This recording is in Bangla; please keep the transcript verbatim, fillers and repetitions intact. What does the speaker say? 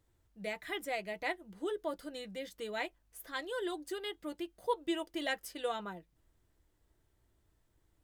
দেখার জায়গাটার ভুল পথনির্দেশ দেওয়ায় স্থানীয় লোকজনের প্রতি খুব বিরক্তি লাগছিল আমার।